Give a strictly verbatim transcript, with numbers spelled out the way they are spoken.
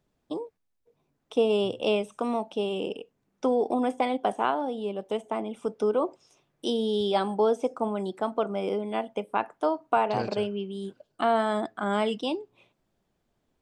que es como que tú uno está en el pasado y el otro está en el futuro, y ambos se comunican por medio de un artefacto para Ya, ya. revivir a a alguien.